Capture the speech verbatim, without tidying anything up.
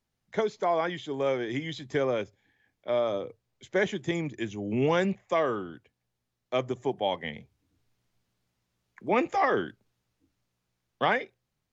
Coach Stahl, I used to love it. He used to tell us uh, special teams is one third of the football game. One third, right?